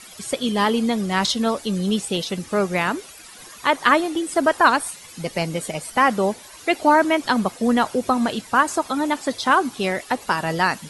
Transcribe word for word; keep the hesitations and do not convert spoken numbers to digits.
sa ilalim ng National Immunization Program at ayon din sa batas, depende sa estado, requirement ang bakuna upang maipasok ang anak sa childcare at paaralan.